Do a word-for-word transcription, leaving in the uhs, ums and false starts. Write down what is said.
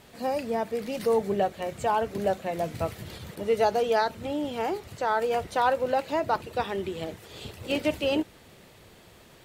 है। यहाँ पे भी दो गुलक है, चार गुलक है लगभग, मुझे ज़्यादा याद नहीं है, चार या चार गुलक है, बाकी का हंडी है। ये जो टेन